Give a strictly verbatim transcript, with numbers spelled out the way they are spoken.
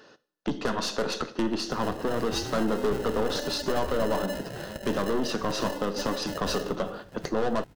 Pikemas perspektiivis tahavad teadlased välja töötada oskusteabe ja vahendid, mida veisekasvatajad saaksid kasutada, et loomad